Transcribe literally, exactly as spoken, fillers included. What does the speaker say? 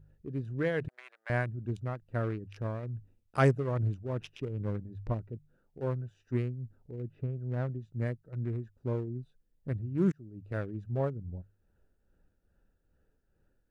It is rare to meet a man who does not carry a charm, either on his watch chain or in his pocket, or on a string, or a chain around his neck under his clothes, and he usually carries more than one.